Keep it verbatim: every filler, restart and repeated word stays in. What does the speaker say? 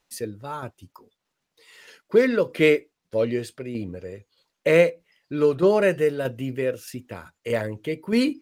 selvatico. Quello che voglio esprimere è l'odore della diversità, e anche qui